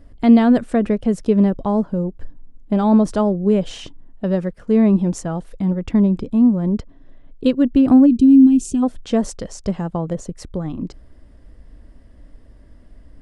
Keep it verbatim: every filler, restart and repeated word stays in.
And now that Frederick has given up all hope, and almost all wish, of ever clearing himself and returning to England, it would be only doing myself justice to have all this explained.